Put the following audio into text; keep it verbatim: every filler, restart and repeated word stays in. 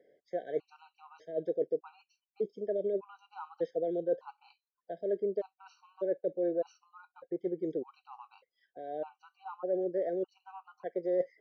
সে আরেকজনের কিভাবে সাহায্য করতে পারে, এই চিন্তা ভাবনা গুলো যদি আমাদের সবার মধ্যে থাকে তাহলে কিন্তু একটা সুন্দর একটা পরিবেশ, সুন্দর একটা পৃথিবী কিন্তু গঠিত হবে। আহ যদি আমাদের মধ্যে এমন চিন্তা ভাবনা থাকে যে